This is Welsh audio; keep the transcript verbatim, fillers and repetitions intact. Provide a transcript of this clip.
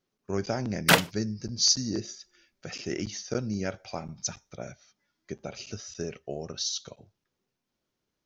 Roedd angen i mi fynd yn syth, felly aethon ni a'r plant adref gyda'r llythyr o'r ysgol.